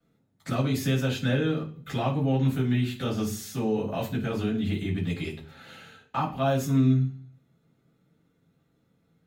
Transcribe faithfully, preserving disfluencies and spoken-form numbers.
glaube ich, sehr, sehr schnell klar geworden für mich, dass es so auf eine persönliche Ebene geht. Abreisen